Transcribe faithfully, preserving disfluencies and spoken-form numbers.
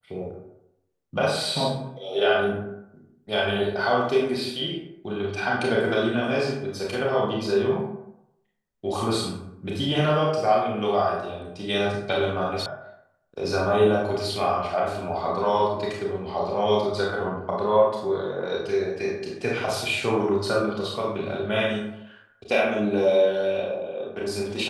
بس طب يعني يعني حاول تنجز فيه، والامتحان كده كده ليه نماذج بتذاكرها وبيجي زيهم وخلصنا. بتيجي هنا بقى بتتعلم اللغة عادي، يعني بتيجي هنا تتكلم مع ناس زمايلك وتسمع مش عارف المحاضرات وتكتب المحاضرات وتذاكر المحاضرات وتبحث في الشغل وتسلم تاسكات بالألماني، وتعمل برزنتيشن